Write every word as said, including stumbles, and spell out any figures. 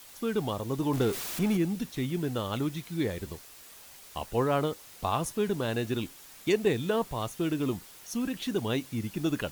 Password മറന്നതുകൊണ്ട് ഇനി എന്തു ചെയ്യുമെന്ന് ആലോചിക്കുകയായിരുന്നു. അപ്പോഴാണ് പാസ്വേഡ് മാനേജറിൽ എന്റെ എല്ലാ പാസ്വേഡുകളും സുരക്ഷിതമായി ഇരിക്കുന്നത് കണ്ടത്.